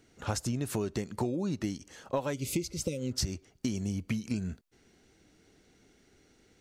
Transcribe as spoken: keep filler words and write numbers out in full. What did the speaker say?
har Stine fået den gode idé at række fiskestangen til inde i bilen.